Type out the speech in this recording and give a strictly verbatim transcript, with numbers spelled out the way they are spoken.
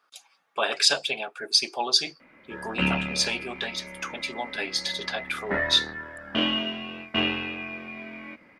By accepting our privacy policy, you agree that we save your data for twenty-one days to detect frauds.